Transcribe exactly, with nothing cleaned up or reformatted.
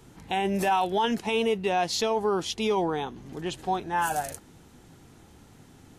and uh, one painted uh, silver steel rim. We're just pointing out at it.